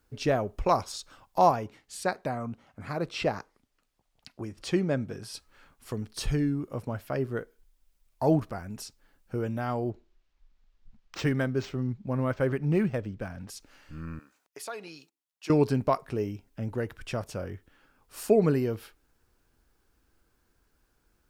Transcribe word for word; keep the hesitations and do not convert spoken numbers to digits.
gel. Plus, I sat down and had a chat with two members from two of my favourite old bands who are now two members from one of my favourite new heavy bands. Mm. It's only Jordan Buckley and Greg Puciato, formerly of